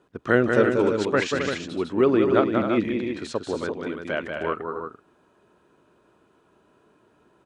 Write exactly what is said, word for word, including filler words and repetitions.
The parenthetical expression would really not be needed to supplement the emphatic word.